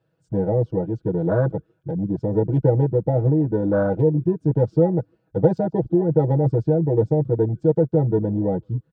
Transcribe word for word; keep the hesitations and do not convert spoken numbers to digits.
ou à risque de l'être. La Nuit des sans-abri permet de parler de la réalité de ces personnes. Vincent Courteau, intervenant social pour le Centre d'amitié autochtone de Maniwaki,